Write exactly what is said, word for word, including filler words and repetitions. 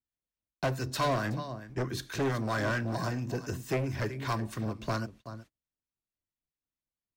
At the time, it was clear in my own mind that the thing had come from the planet.